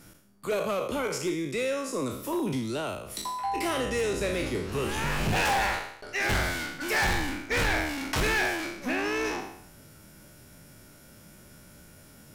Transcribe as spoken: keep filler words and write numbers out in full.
Grubhub Perks give you deals on the food you love. The kind of deals that make your booty.